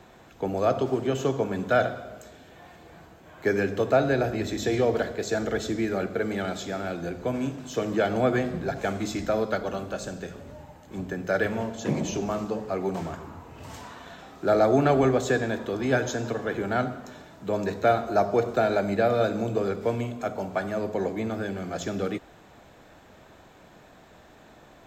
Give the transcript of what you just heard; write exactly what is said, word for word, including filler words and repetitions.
Como dato curioso comentar que del total de las dieciséis obras que se han recibido al Premio Nacional del Cómic, son ya nueve las que han visitado Tacoronte Acentejo. Intentaremos seguir sumando alguno más. La Laguna vuelve a ser en estos días el centro regional donde está la puesta en la mirada del mundo del cómic, acompañado por los vinos de denominación de origen.